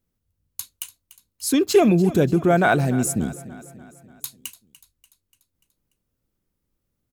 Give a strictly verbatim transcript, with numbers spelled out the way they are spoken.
Sun ce mu huta duk ranar Alhamis ne.